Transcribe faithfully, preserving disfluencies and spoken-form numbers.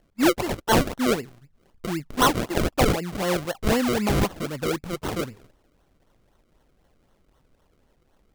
You can start healing these positive feelings of animosity put in.